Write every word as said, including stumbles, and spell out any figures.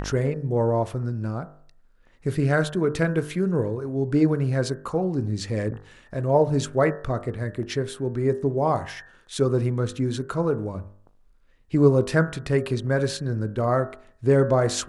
train more often than not. If he has to attend a funeral, it will be when he has a cold in his head, and all his white pocket handkerchiefs will be at the wash, so that he must use a colored one. He will attempt to take his medicine in the dark, thereby